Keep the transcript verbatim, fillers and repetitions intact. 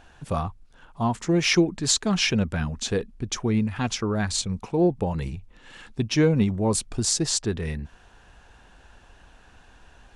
However, after a short discussion about it between Hatteras and Clawbonny, the journey was persisted in.